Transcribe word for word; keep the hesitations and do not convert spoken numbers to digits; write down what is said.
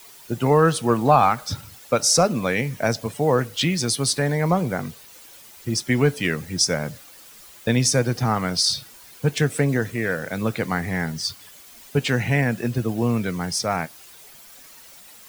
The doors were locked, but suddenly, as before, Jesus was standing among them. "Peace be with you," he said. Then he said to Thomas, "Put your finger here and look at my hands. Put your hand into the wound in my side.